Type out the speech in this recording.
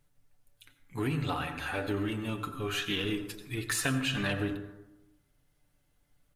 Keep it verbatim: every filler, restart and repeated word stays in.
Green Line had to renegotiate the exemption every